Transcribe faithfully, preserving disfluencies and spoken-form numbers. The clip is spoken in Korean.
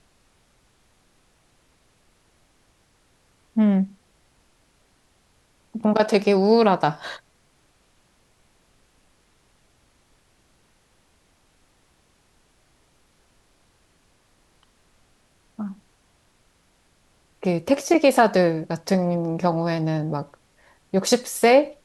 음, 뭔가 되게 우울하다. 아, 그 택시 기사들 같은 경우에는 막 육십 세?